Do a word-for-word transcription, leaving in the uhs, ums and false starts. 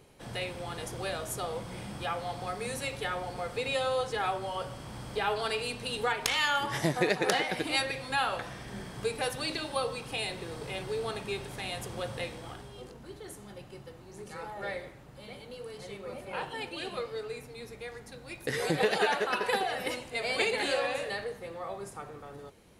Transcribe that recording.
they want as well. So y'all want more music, y'all want more videos, y'all want y'all want an E P right now, let Hammock know. Because we do what we can do, and we want to give the fans what they want. We just want to get the music out right. in any way, shape, or form. I think we would release music every two weeks. If we could. If and we could. And everything. We're always talking about new.